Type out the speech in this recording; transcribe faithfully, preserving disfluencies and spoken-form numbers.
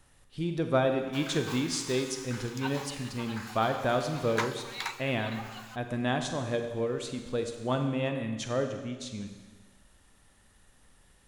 He divided each of these states into units containing five thousand voters, and at the national headquarters he placed one man in charge of each unit.